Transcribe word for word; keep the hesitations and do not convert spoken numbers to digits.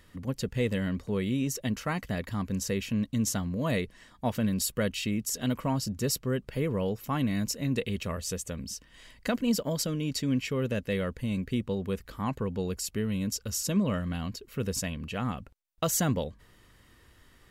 what to pay their employees and track that compensation in some way, often in spreadsheets and across disparate payroll, finance, and H R systems. Companies also need to ensure that they are paying people with comparable experience a similar amount for the same job. Assemble.